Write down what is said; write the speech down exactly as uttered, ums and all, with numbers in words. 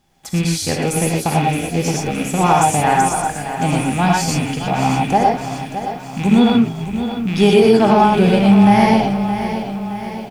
Ya da ifadesi yaşadığımızı varsayarsak en azından şimdiki dönemde bunun geri kalan dönemine